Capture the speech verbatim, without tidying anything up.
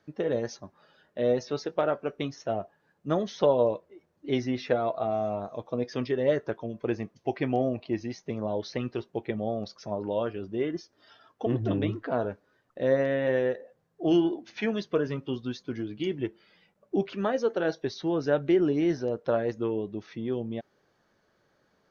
interessam. É, se você parar para pensar, não só existe a, a- a conexão direta, como por exemplo Pokémon, que existem lá os centros Pokémons, que são as lojas deles, como também, Uhum. cara, é, o, filmes, por exemplo, os do Estúdios Ghibli, o que mais atrai as pessoas é a beleza atrás do, do filme,